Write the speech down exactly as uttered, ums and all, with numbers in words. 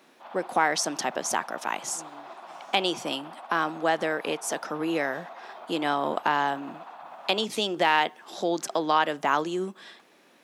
requires some type of sacrifice. Anything, um, whether it's a career, you know, um, anything that holds a lot of value